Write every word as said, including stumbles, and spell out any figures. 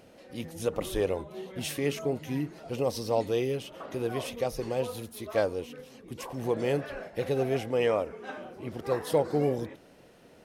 e que desapareceram. Isto fez com que as nossas aldeias cada vez ficassem mais desertificadas, que o despovoamento é cada vez maior. E, portanto, só com o